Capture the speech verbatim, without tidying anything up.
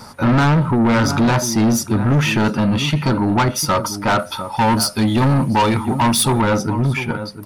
A man who wears glasses, a blue shirt and a Chicago White Sox cap holds a young boy who also wears a blue shirt.